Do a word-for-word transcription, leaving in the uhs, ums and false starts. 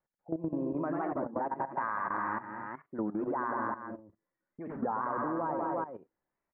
พรุ่งนี้มันไม่หมดราชการนะรู้หรือยังหยุดยาวด้วย